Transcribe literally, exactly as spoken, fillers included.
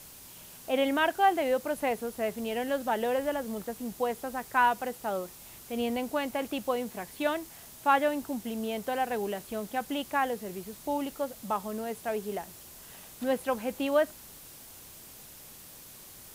En el marco del debido proceso se definieron los valores de las multas impuestas a cada prestador, teniendo en cuenta el tipo de infracción, fallo o incumplimiento de la regulación que aplica a los servicios públicos bajo nuestra vigilancia. Nuestro objetivo es